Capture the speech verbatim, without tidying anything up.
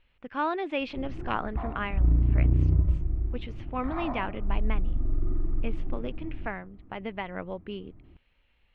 The colonization of Scotland from Ireland, for instance, which was formerly doubted by many, is fully confirmed by the Venerable Bede.